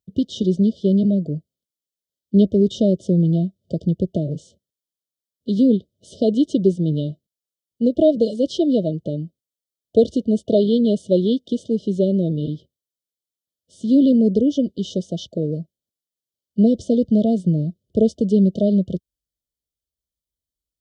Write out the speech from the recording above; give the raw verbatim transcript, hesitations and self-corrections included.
Пить через них я не могу. Не получается у меня, как ни пыталась. Юль, сходите без меня. Ну правда, зачем я вам там? Портить настроение своей кислой физиономией. С Юлей мы дружим еще со школы. Мы абсолютно разные, просто диаметрально противоположные.